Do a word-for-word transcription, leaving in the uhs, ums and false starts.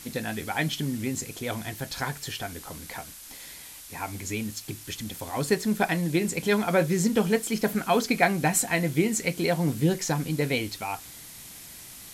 miteinander übereinstimmen, mit Willenserklärung ein Vertrag zustande kommen kann. Wir haben gesehen, es gibt bestimmte Voraussetzungen für eine Willenserklärung, aber wir sind doch letztlich davon ausgegangen, dass eine Willenserklärung wirksam in der Welt war.